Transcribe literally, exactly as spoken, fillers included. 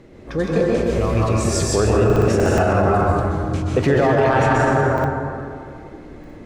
Drink it. You just squirt it. If your dog has